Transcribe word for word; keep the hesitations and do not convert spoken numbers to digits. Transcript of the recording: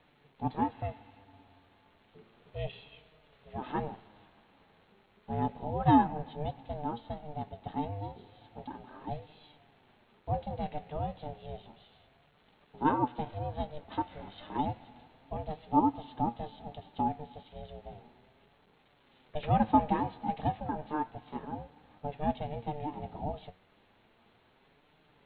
Das heißt es, ich, Johannes, euer Bruder und Mitgenosse in der Bedrängnis und am Reich und in der Geduld in Jesus, war auf der Insel, die Patmos heißt, um des Wortes Gottes und des Zeugnisses Jesu willen. Ich wurde vom Geist ergriffen am Tag des Herrn und hörte hinter mir eine große